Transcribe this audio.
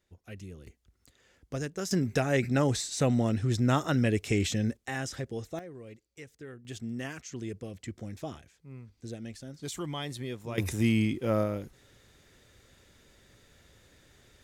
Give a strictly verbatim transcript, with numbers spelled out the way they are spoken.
ideally. But that doesn't diagnose someone who's not on medication as hypothyroid if they're just naturally above two point five. Mm. Does that make sense? This reminds me of like the uh,